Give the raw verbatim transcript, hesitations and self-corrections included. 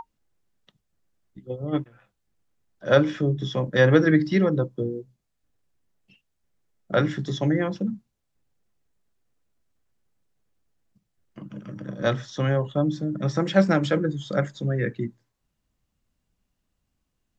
يا راجل، ألف وتسعمية يعني بدري بكتير ولا ب ألف وتسعمية مثلا؟ ألف وتسعمية وخمسة، أصل أنا مش حاسس إنها مش قبل ألف وتسعمية أكيد.